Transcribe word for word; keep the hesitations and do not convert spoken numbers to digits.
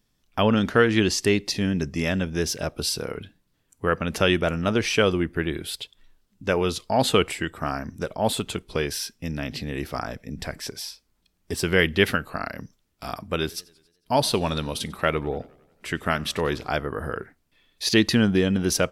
I want to encourage you to stay tuned at the end of this episode, where I'm going to tell you about another show that we produced that was also a true crime that also took place in nineteen eighty-five in Texas. It's a very different crime, uh, but it's also one of the most incredible true crime stories I've ever heard. Stay tuned at the end of this episode.